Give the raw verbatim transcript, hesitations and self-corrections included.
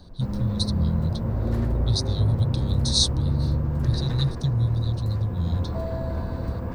He paused a moment, as though he were going to speak, but he left the room without another word.